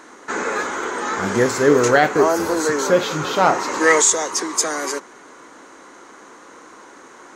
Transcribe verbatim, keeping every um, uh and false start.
I guess they were rapid succession shots. Girl shot two times.